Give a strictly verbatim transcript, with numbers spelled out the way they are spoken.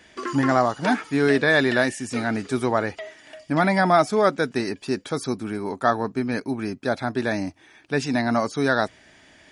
မင်္ဂလာပါခင်ဗျာ ဗီအိုအေ တိုက်ရိုက်လေလိုင်းအစီအစဉ်ကနေကြိုဆိုပါရစေမြန်မာနိုင်ငံမှာအစိုးရတပ်တွေအဖြစ်ထွက်ဆိုသူတွေကိုအကာအကွယ်ပေးမဲ့ဥပဒေပြဋ္ဌာန်းပေးလိုက်ရင်လက်ရှိနိုင်ငံတော်အစိုးရက